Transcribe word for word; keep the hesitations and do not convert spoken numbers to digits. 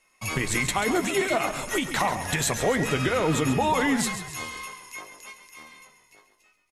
Busy time of year! We can't disappoint the girls and boys!